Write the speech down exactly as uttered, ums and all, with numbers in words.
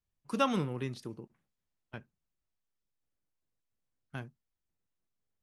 果物のオレンジってこと？はい。はい。